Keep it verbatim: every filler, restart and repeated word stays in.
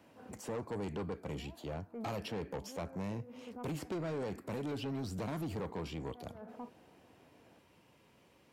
k celkovej dobe prežitia, ale čo je podstatné, prispievajú aj k predĺženiu zdravých rokov života.